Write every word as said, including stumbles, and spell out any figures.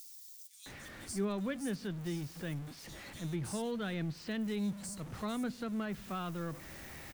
You are witness of these things, and behold, I am sending the promise of my Father